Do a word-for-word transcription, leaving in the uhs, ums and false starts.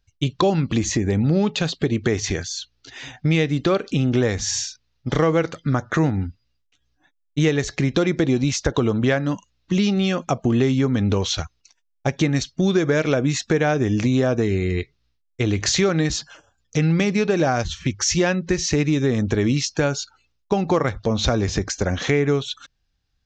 y cómplice de muchas peripecias, mi editor inglés, Robert McCrum, y el escritor y periodista colombiano Plinio Apuleyo Mendoza, a quienes pude ver la víspera del día de elecciones en medio de la asfixiante serie de entrevistas con corresponsales extranjeros